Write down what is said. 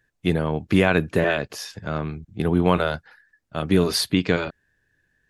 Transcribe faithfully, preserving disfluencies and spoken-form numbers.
you know, be out of debt. Um, you know, we want to uh, be able to speak a